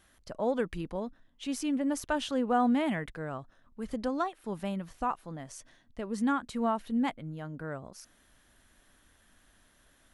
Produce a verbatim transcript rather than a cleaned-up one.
To older people, she seemed an especially well-mannered girl, with a delightful vein of thoughtfulness that was not too often met in young girls.